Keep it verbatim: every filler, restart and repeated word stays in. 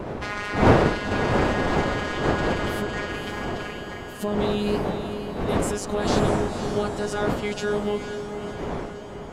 For me, it's this question of what does our future look